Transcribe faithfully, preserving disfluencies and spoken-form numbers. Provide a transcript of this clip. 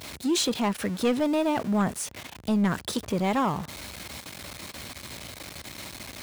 you should have forgiven it at once and not kicked it at all.